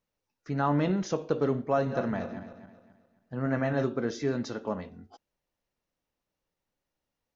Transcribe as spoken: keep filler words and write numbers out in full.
Finalment s'opta per un pla intermedi, en una mena d'operació d'encerclament.